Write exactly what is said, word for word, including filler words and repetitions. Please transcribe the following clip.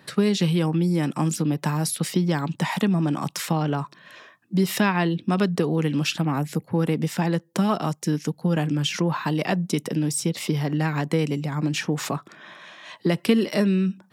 تواجه يومياً أنظمة تعسفية عم تحرمها من أطفالها بفعل، ما بدي أقول المجتمع الذكوري، بفعل الطاقة الذكورة المجروحة اللي أدت إنه يصير فيها اللا عدالة اللي عم نشوفها. لكل أم